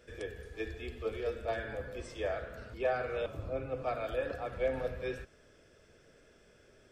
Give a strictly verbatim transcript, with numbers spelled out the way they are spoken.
de tip real-time P C R, iar în paralel avem test